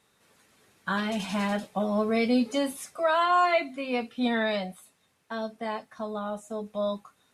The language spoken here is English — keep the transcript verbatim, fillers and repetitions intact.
I have already described the appearance of that colossal bulk